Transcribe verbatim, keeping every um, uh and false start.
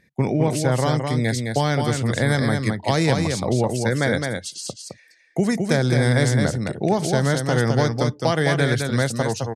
kun U F C-rankingeissa painotus on enemmänkin aiemmassa U F C-menestyksessä. Kuvitteellinen esimerkki. U F C-mestari on voittanut pari edellistä mestaruutta